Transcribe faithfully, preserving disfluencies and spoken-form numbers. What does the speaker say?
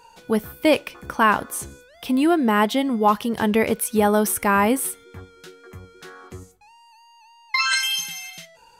with thick clouds. Can you imagine walking under its yellow skies?